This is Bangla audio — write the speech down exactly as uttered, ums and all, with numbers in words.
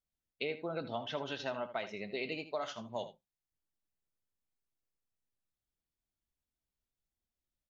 এর কোন একটা ধ্বংসাবশেষ আমরা পাইছি, কিন্তু এটা কি করা সম্ভব?